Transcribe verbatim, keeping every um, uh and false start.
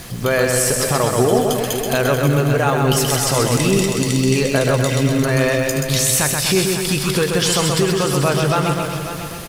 Bez twarogu, robimy brownie z fasoli i robimy sakiewki, które też są tylko z warzywami.